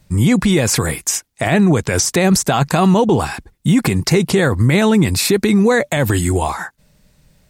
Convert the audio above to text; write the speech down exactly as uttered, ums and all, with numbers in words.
U P S rates. And with the Stamps dot com mobile app, you can take care of mailing and shipping wherever you are.